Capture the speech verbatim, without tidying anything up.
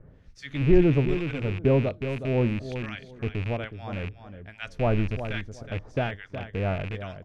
So you can hear there's a little bit of a build-up before you strike, which is what I wanted, and that's why these effects are staggered like they are. They don't